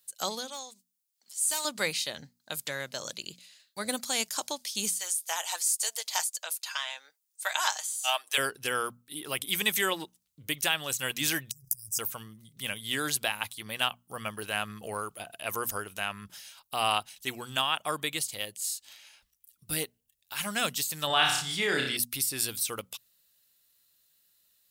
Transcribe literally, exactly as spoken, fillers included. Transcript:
a little celebration of durability. We're going to play a couple pieces that have stood the test of time for us. Um, they're they're like, even if you're a big time listener, these are they're from you know years back. You may not remember them or ever have heard of them. Uh, they were not our biggest hits, but I don't know. Just in the last year, these pieces have sort of